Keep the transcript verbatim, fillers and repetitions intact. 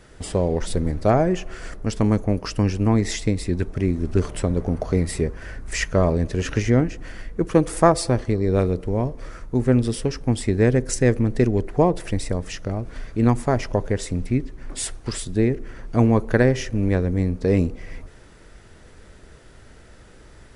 Não só orçamentais, mas também com questões de não existência de perigo de redução da concorrência fiscal entre as regiões e, portanto, face à realidade atual, o Governo dos Açores considera que se deve manter o atual diferencial fiscal e não faz qualquer sentido se proceder a um acréscimo, nomeadamente em